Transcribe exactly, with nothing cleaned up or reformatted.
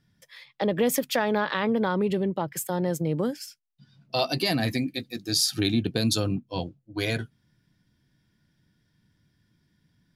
an aggressive China and an army-driven Pakistan as neighbors? Uh, again, I think it, it, this really depends on uh, where